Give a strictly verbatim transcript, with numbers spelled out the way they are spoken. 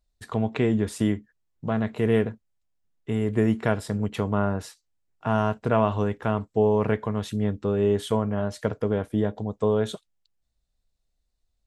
es como que ellos sí van a querer eh, dedicarse mucho más a trabajo de campo, reconocimiento de zonas, cartografía, como todo eso.